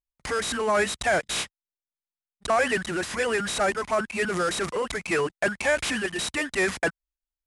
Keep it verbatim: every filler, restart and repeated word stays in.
Personalized touch. Dive into the thrilling cyberpunk universe of Ultrakill and capture the distinctive and